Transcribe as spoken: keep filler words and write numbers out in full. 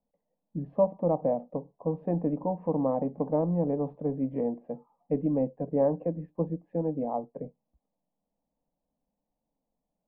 Il software aperto consente di conformare i programmi alle nostre esigenze e di metterli anche a disposizione di altri.